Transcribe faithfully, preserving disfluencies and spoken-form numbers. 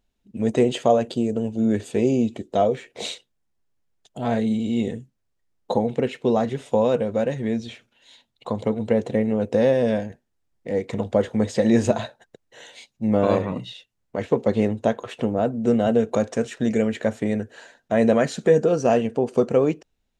Muita gente fala que não viu o efeito e tal. Aí compra, tipo, lá de fora várias vezes. Compra algum pré-treino até é, que não pode comercializar. Aham. Mas, mas, pô, pra quem não tá acostumado, do nada, quatrocentos miligramas de cafeína. Ainda mais super dosagem. Pô, foi pra oito.